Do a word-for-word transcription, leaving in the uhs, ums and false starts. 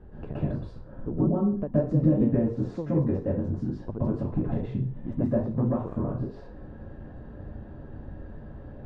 Caps. The one that today bears the strongest evidences of its occupation is that of the Rough Riders.